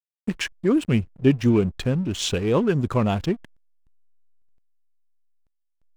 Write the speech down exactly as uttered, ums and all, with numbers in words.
Excuse me, did you intend to sail in the Carnatic?"